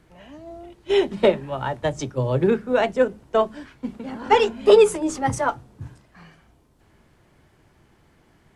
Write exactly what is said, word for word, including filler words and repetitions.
でも私ゴルフはちょっと。やっぱりテニスにしましょう。